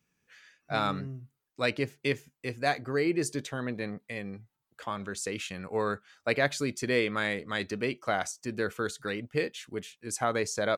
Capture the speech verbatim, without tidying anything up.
Um, mm. Like if if if that grade is determined in in conversation, or like actually today my my debate class did their first grade pitch, which is how they set up